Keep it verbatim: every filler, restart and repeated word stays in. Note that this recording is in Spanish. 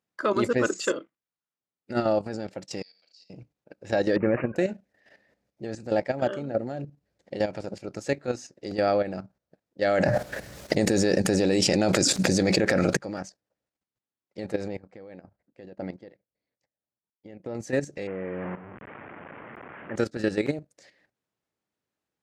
¿Cómo Y se pues, parchó? no, pues me parché, sí. O sea, yo, yo me senté, yo me senté en la cama, tin, Ah, normal. Ella me pasó los frutos secos y yo, ah, bueno, y ahora. Y entonces, yo- entonces yo le dije, no, pues, pues yo me quiero quedar un ratico más. Y entonces me dijo que bueno, que ella también quiere. Y entonces, eh, entonces pues yo llegué